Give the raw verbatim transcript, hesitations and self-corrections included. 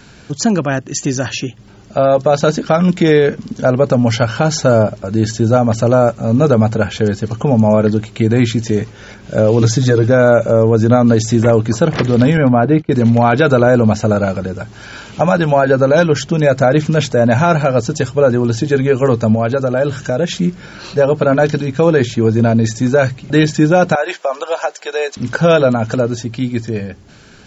څنګه باید استیضاح شي؟ په اساسي قانون کې البته مشخصه د استیضاح مسله نه د مطرح شوې چې په کومه مواردو کې کېدای شي چې ولسي جرګه وزیران نه استیضاح وکړي. صرف په دوه نوي ماده کې د مواجه دلایلو مسله راغلې ده، اما د مواجه دلایلو شتون یا تعریف نشته. یعنی هر هغه څه چې خپل د ولسي جرګې غړو ته مواجه دلایل ښکاره شي دغه پرانا کې دوی کولای شي وزیران استیضاح کړي. د استیضاح تعریف په همدغه حد کې دی، کله ناکله داسې کېږي چې